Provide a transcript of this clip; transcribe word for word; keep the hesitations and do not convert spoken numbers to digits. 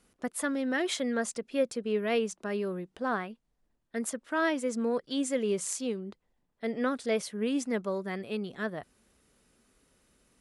but some emotion must appear to be raised by your reply, and surprise is more easily assumed and not less reasonable than any other.